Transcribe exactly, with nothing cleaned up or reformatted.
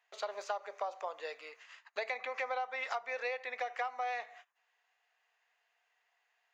Service आपके पास पहुंच जाएगी। लेकिन क्योंकि मेरा अभी अभी रेट इनका कम है